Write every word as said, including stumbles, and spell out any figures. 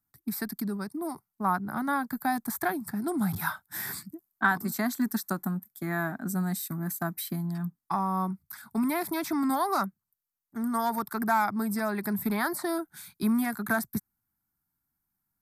И все-таки думают, ну, ладно, она какая-то странненькая, ну, моя. А отвечаешь ли ты что-то на такие заносчивые сообщения? А, у меня их не очень много, но вот когда мы делали конференцию, и мне как раз